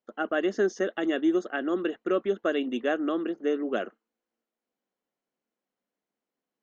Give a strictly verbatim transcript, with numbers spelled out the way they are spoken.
aparecen ser añadidos a nombres propios para indicar nombres de lugar.